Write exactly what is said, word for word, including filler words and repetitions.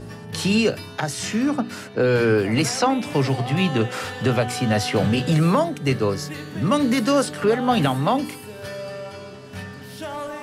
qui assure euh, les centres aujourd'hui de, de vaccination. Mais il manque des doses. Il manque des doses cruellement, il en manque.